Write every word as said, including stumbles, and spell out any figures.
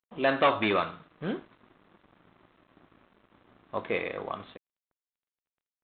length of V one. Hmm? Okay, one second.